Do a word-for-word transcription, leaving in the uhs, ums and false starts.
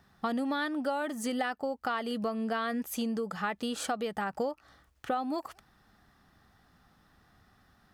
हनुमानगढ जिल्लाको कालीबङ्गान सिन्धु घाटी सभ्यताको प्रमुख